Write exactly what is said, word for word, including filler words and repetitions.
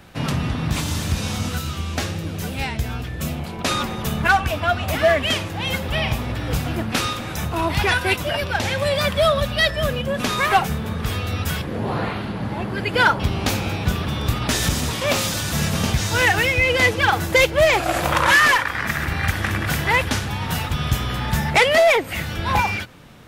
Yeah, dog. Help me, help me. It burns. Hey, it's good. Oh, crap. Hey, hey, what are you guys doing? What you guys doing? You doing some crap? Where'd it go? Hey. Where, where did you guys go? Take this. Ah! Heck. And this. Oh.